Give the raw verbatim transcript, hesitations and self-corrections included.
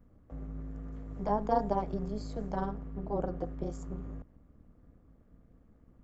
Да-да-да, иди сюда, города песня.